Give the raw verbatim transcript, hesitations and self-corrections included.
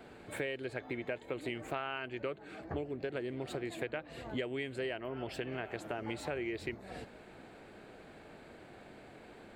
fet les activitats pels infants i tot, molt content, la gent molt satisfeta, i avui ens deia, no, el mossèn en aquesta missa, diguéssim,